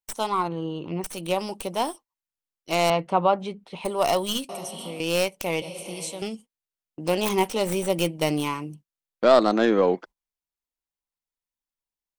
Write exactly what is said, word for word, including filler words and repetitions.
أصلًا على الإنستجرام وكده، آآ كbudget حلو أوي، كسفريات، كrelaxation الدنيا هناك لذيذة جدًا يعني. فعلًا أيوه وك